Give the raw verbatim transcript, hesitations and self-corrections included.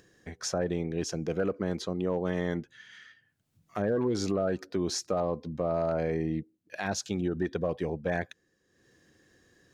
exciting recent developments on your end. I always like to start by asking you a bit about your back.